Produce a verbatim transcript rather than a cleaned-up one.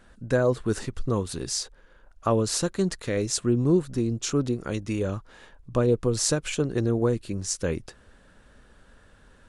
dealt with hypnosis. Our second case removed the intruding idea by a perception in a waking state.